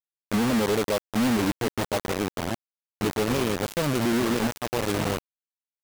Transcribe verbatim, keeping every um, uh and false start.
நம்ம road cross பண்ணி இந்த வீட்டை பார்க்குறது. இதுக்கு வந்து ரெஸ்டாரண்ட் ரிவ்யூவில் என்ன சாப்பாடு இருக்குமோ